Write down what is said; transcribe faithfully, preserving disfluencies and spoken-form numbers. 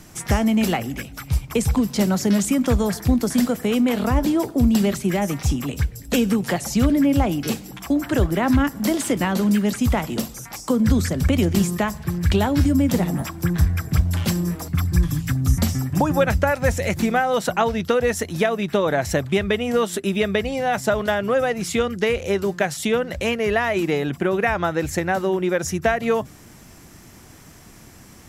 Están en el aire. Escúchanos en el ciento dos punto cinco F M Radio Universidad de Chile. Educación en el aire, un programa del Senado Universitario. Conduce el periodista Claudio Medrano. Muy buenas tardes, estimados auditores y auditoras. Bienvenidos y bienvenidas a una nueva edición de Educación en el Aire, el programa del Senado Universitario